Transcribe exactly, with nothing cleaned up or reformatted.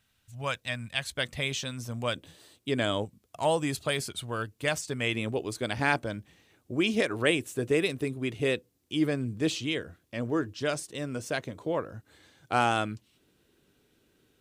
what and expectations and what, you know, all these places were guesstimating what was going to happen, we hit rates that they didn't think we'd hit even this year, and we're just in the second quarter. Um,